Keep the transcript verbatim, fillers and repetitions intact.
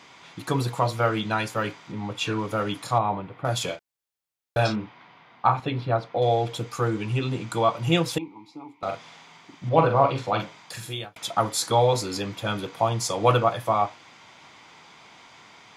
he comes across very nice, very mature, very calm under pressure. Um, I think he has all to prove, and he'll need to go out and he'll think to himself that, what about if like Kvyat outscores us in terms of points, or what about if our